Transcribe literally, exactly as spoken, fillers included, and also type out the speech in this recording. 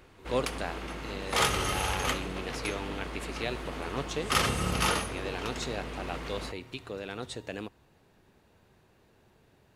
corta eh, la iluminación artificial por la noche, a las diez de la noche hasta las doce y pico de la noche tenemos